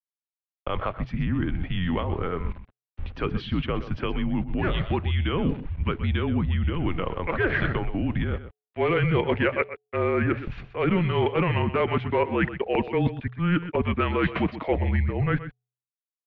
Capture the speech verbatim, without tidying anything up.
I'm happy to hear it and hear you out. Um, this is your chance to tell me what, what, yeah. you, what do you know. Let me know what you know, and I'm okay. going to stick on board, yeah. Well, I know, okay, I, uh, yes, I don't know, I don't know that much about, like, the Oddfellows particularly, other than, like, what's commonly known, I